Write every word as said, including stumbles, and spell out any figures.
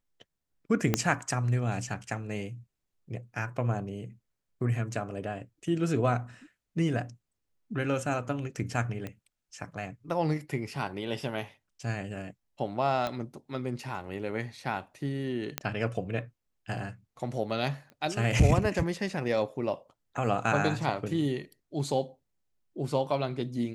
พูดถึงฉากจำดีกว่าฉากจำในเนี่ยอาร์คประมาณนี้คุณแฮมจำอะไรได้ที่รู้สึกว่านี่แหละเรโรซ่าเราต้องนึกถึงฉากนี้เลยฉากแรกต้องนึกถึงฉากนี้เลยใช่ไหมใช่ใช่ผมว่ามันมันเป็นฉากนี้เลยเว้ยฉากที่ฉากนี้กับผมเนี่ยอ่าของผมอะนะอันใช่ ผมว่าน่าจะไม่ใช่ฉากเดียวกับคุณหรอก เอาเหรออ่ามันเป็นอ่าฉากที่ฉากคุณอุซบอุซบกำลังจะยิง